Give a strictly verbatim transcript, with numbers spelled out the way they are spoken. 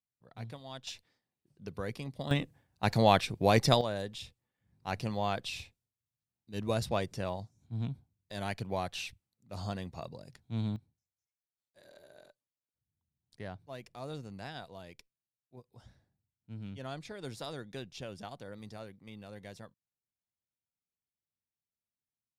I can watch The Breaking Point. I can watch Whitetail Edge. I can watch Midwest Whitetail. Mm-hmm. And I could watch The Hunting Public. Mm-hmm. Uh, yeah. Like, other than that, like, wh- mm-hmm. you know, I'm sure there's other good shows out there. I mean, to other, I mean, other guys aren't